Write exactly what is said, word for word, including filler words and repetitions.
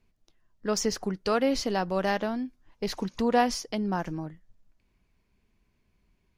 Los escultores elaboraron esculturas en mármol.